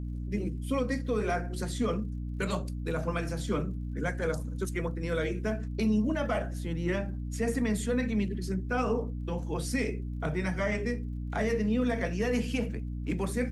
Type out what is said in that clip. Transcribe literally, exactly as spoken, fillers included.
del solo texto de la acusación, perdón, de la formalización, del acta de la formalización que hemos tenido a la vista, en ninguna parte, señoría, se hace mención a que mi representado, don José Atenas Gaete, haya tenido la calidad de jefe. Y por cierto,